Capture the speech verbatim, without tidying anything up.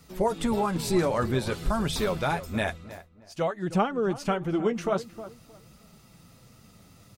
four two one seal or visit permaseal dot net. Start your timer. It's time for the Wintrust